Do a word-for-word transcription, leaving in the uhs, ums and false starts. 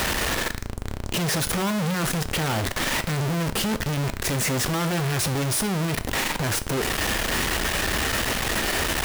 He is a strong, healthy child, and we will keep him since his mother has been so weak as to